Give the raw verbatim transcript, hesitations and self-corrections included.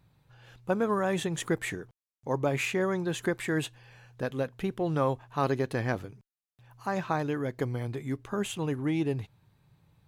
By memorizing Scripture, or by sharing the Scriptures that let people know how to get to heaven. I highly recommend that you personally read and